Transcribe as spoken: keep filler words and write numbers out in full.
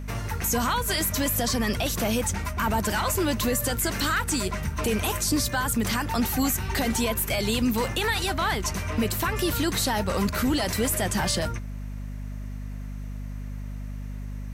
Zu Hause ist Twister schon ein echter Hit, aber draußen wird Twister zur Party. Den Actionspaß mit Hand und Fuß könnt ihr jetzt erleben, wo immer ihr wollt. Mit funky Flugscheibe und cooler Twister-Tasche.